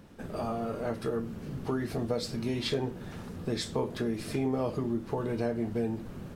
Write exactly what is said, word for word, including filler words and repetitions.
Uh, after a brief investigation, they spoke to a female who reported having been